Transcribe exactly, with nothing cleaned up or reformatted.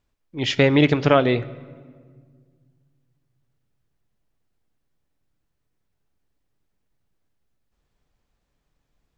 مش فاهم مين اللي كان بيتريق عليه.